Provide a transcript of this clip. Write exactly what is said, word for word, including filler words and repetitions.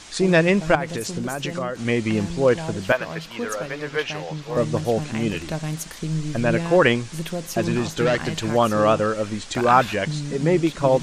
Seeing that in practice, the magic art may be employed for the benefit either of individuals or of the whole community, and that according as it is directed to one or other of these two objects, it may be called